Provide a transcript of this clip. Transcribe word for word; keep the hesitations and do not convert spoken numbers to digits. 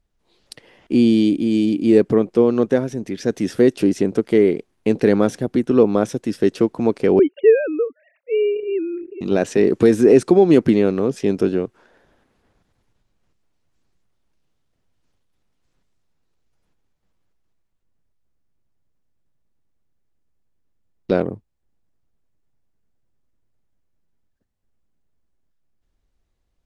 y, y, y de pronto no te vas a sentir satisfecho y siento que entre más capítulo, más satisfecho como que voy quedando en la serie. Pues es como mi opinión, ¿no? Siento yo. Claro.